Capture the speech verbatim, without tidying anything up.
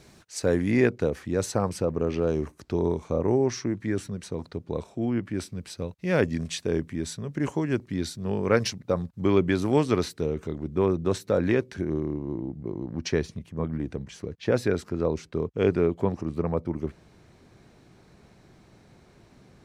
советов. Я сам соображаю, кто хорошую пьесу написал, кто плохую пьесу написал. Я один читаю пьесы. Ну, приходят пьесы. Ну, раньше там было без возраста, как бы до, до ста лет э, участники могли там прислать. Сейчас я сказал, что это конкурс драматургов.